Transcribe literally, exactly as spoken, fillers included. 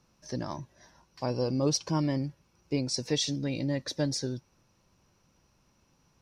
ethanol, by the most common being sufficiently inexpensive